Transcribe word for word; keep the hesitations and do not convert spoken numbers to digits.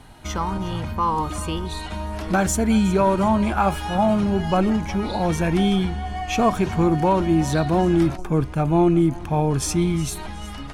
شانی فارسی بر سر یاران افغان و بلوچ و آذری، شاخ پرباری زبانی پرتوانی پارسی است.